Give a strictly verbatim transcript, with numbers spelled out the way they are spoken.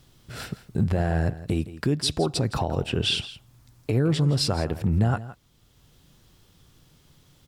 that a good sports psychologist errs on the side of not